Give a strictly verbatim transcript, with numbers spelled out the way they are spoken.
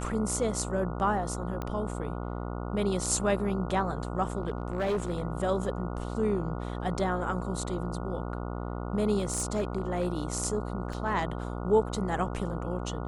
princess rode by us on her palfrey. Many a swaggering gallant ruffled it bravely in velvet and plume adown Uncle Stephen's Walk. Many a stately lady, silken clad, walked in that opulent orchard.